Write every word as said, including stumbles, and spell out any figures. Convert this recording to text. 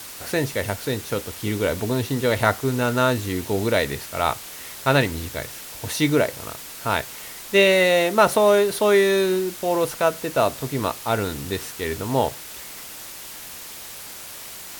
ひゃくセンチからひゃくセンチちょっと切るぐらい、僕の身長がひゃくななじゅうごぐらいですから、かなり短いです。腰ぐらいかな。はい。で、まあそういう、そういうポールを使ってた時もあるんですけれども、